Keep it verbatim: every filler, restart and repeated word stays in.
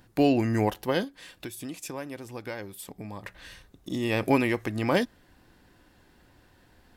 полумертвая, то есть у них тела не разлагаются, у Мар. И он ее поднимает.